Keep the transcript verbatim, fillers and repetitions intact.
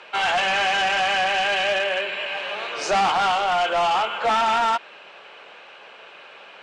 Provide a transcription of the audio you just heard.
ज़हरा का